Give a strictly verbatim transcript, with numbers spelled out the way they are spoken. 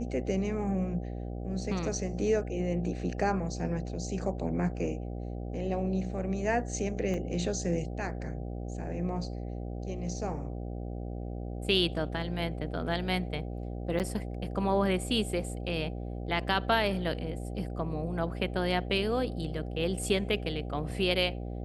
¿Viste? Tenemos un, un sexto Mm, sentido que identificamos a nuestros hijos, por más que en la uniformidad siempre ellos se destacan. Sabemos quiénes son. Sí, totalmente, totalmente. Pero eso es, es como vos decís, es, eh, la capa es, lo, es, es como un objeto de apego y lo que él siente que le confiere